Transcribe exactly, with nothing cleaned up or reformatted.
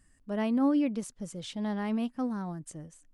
But I know your disposition, and I make allowances.